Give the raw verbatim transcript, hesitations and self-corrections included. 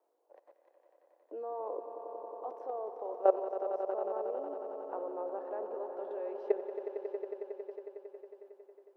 No, oco bol veľmi sklamaný, ale ma zachránilo to, že išiel